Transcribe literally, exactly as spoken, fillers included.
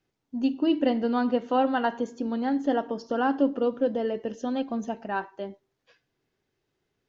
Di cui prendono anche forma la testimonianza e l'apostolato proprio delle persone consacrate.